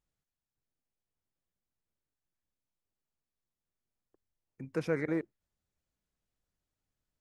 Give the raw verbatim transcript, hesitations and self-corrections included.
انت شغال ايه؟